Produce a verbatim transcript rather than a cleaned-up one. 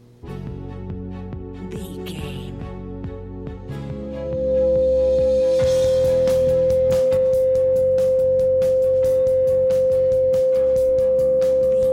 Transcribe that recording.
B-Game.